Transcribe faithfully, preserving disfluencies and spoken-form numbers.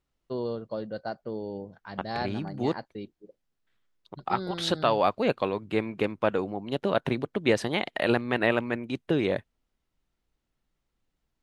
Tuh, kalau di Dota tuh ada namanya Atribut. atribut. Aku setahu Hmm, aku ya kalau game-game pada umumnya tuh atribut tuh biasanya elemen-elemen gitu ya.